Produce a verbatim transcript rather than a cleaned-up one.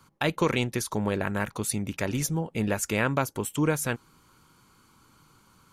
Hay corrientes como el anarcosindicalismo en las que ambas posturas han